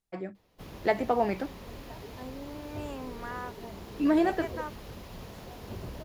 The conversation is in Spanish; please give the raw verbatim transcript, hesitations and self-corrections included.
La tipa vomitó. Ay, mi madre. Imagínate.